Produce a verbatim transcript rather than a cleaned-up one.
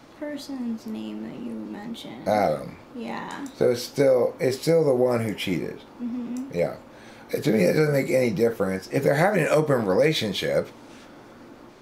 person's name that you mentioned. Adam. Yeah. So it's still it's still the one who cheated. Mm-hmm. Yeah. To me, it doesn't make any difference. If they're having an open relationship,